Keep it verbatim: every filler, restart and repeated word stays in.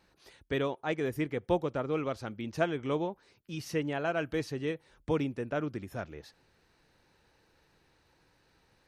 Pero hay que decir que poco tardó el Barça en pinchar el globo y señalar al P S G por intentar utilizarles.